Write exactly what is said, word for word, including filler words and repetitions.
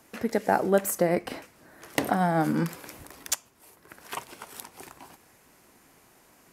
Picked up that lipstick. Um,